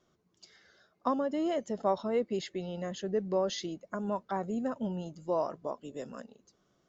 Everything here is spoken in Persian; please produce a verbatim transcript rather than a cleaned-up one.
آمادهی اتفاقهای پیشبینی نشده باشید اما قوی و امیدوار باقی بمانید.